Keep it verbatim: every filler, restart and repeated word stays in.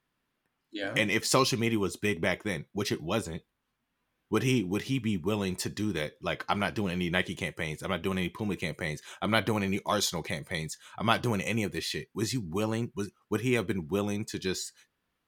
Yeah. And if social media was big back then, which it wasn't, would he would he be willing to do that? Like, I'm not doing any Nike campaigns. I'm not doing any Puma campaigns. I'm not doing any Arsenal campaigns. I'm not doing any of this shit. Was he willing? Was would he have been willing to just